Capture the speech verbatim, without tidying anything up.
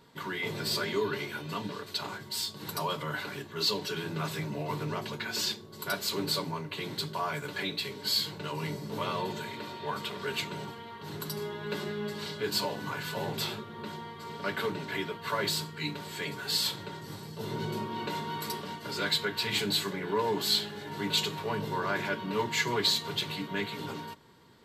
Create the Sayuri a number of times. However, it resulted in nothing more than replicas. That's when someone came to buy the paintings, knowing, well, they weren't original. It's all my fault. I couldn't pay the price of being famous. As expectations for me rose, it reached a point where I had no choice but to keep making them.